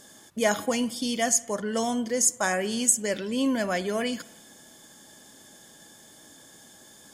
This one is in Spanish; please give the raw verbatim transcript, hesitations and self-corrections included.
Viajó en giras por Londres, París, Berlín, Nueva York y